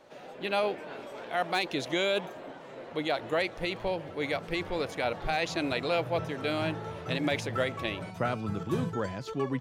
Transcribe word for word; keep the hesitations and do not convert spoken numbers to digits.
You know, our bank is good. We got great people. We got people that's got a passion. They love what they're doing, and it makes a great team. Traveling the Bluegrass will